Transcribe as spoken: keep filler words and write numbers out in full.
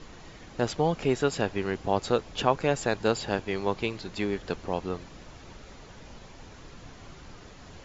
As more cases have been reported, childcare centres have been working to deal with the problem.